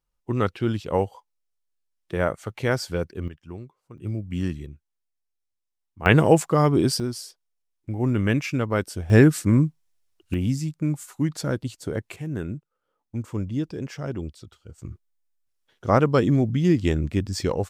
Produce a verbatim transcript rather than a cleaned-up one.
und natürlich auch der Verkehrswertermittlung von Immobilien. Meine Aufgabe ist es, im Grunde Menschen dabei zu helfen, Risiken frühzeitig zu erkennen und fundierte Entscheidungen zu treffen. Gerade bei Immobilien geht es ja oft